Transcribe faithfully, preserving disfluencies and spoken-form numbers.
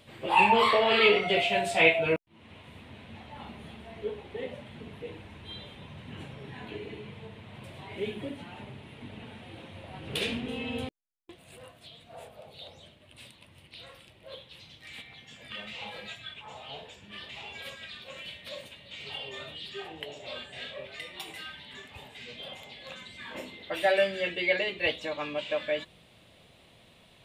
Lumacoal injection site. Pag galing yung bigala, diretso kang matopay.